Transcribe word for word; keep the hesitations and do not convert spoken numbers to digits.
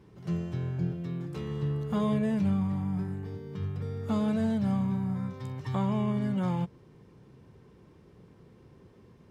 On and on, on and on, on and on.